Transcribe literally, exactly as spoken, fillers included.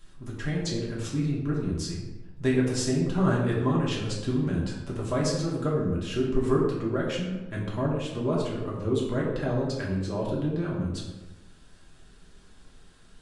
with a transient and fleeting brilliancy. They at the same time admonish us to lament that the vices of government should pervert the direction and tarnish the luster of those bright talents and exalted endowments